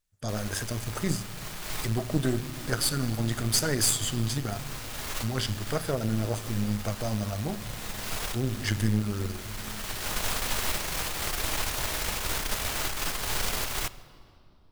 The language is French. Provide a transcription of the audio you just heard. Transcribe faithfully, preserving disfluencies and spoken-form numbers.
par cette entreprise. Et beaucoup de personnes ont grandi comme ça et se sont dit, bah, moi je ne peux pas faire la même erreur que mon papa ou ma maman, donc je vais me...